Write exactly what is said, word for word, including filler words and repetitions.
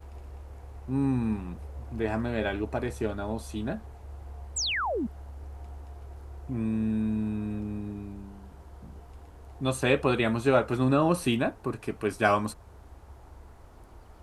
Mmm, déjame ver algo parecido a una bocina. Mmm, no sé, podríamos llevar pues una bocina, porque pues ya vamos.